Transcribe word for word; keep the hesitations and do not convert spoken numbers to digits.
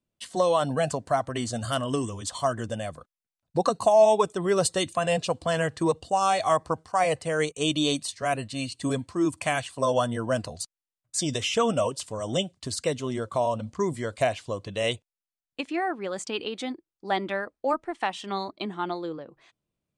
flow on rental properties in Honolulu is harder than ever. Book a call with the Real Estate Financial Planner to apply our proprietary eighty-eight strategies to improve cash flow on your rentals. See the show notes for a link to schedule your call and improve your cash flow today. If you're a real estate agent, lender, or professional in Honolulu,